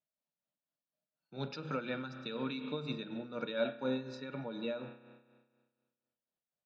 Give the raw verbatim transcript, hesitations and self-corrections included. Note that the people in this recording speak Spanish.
Muchos problemas teóricos y del mundo real pueden ser moldeado.